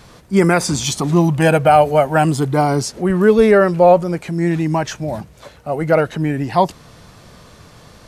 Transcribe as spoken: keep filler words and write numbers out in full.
E M S is just a little bit about what REMSA does. We really are involved in the community much more. Uh, we got our community health